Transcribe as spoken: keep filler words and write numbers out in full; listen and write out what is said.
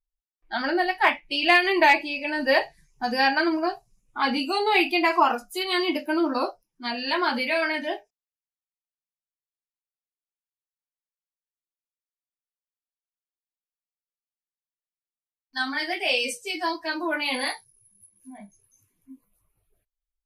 നമ്മള് നല്ല കട്ടിയിലാണ് ഉണ്ടാക്കിയിരിക്കണത്. അത് കാരണം നമ്മള് അധികം ഒന്നും ഒഴിക്കണ്ട, കുറച്ച് ഞാൻ എടുക്കണുള്ളൂ. നല്ല മധുരമാണിത്. നമ്മളിത് ടേസ്റ്റ് ചെയ്ത് നോക്കാൻ പോണെയാണ്.